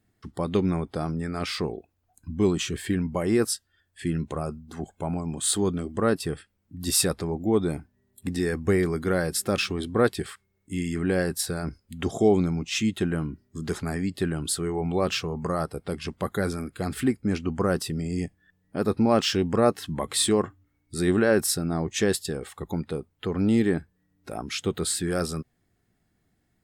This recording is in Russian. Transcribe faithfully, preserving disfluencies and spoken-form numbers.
Подобного там не нашел. Был еще фильм «Боец», фильм про двух, по-моему, сводных братьев десятого года, где Бейл играет старшего из братьев и является духовным учителем, вдохновителем своего младшего брата. Также показан конфликт между братьями, и этот младший брат, боксер, заявляется на участие в каком-то турнире, там что-то связано